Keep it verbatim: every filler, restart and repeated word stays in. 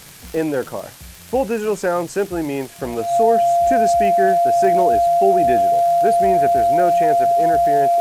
in their car. Full digital sound simply means from the source to the speaker, the signal is fully digital. This means that there's no chance of interference